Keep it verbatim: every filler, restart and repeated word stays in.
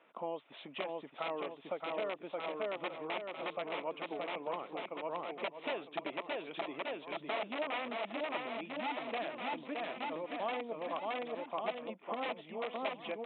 calls the suggestive power of the psychotherapist, psychotherapist, psychological crime. It says to the, it says to the, it says to the, your own autonomy, you stand conviction of applying a crime deprives your subject